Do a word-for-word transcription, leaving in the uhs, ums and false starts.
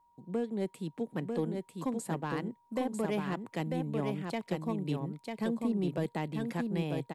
เบิกเนื้อที่ปลูกมันต้นคงสะบานแบบบ่ได้รับการยินยอมจากเจ้าของดินทั้งที่มีใบตาดินคักแน่